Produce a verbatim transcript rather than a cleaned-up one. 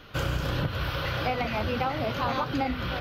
Đây là nhà thi đấu thể thao Bắc Ninh.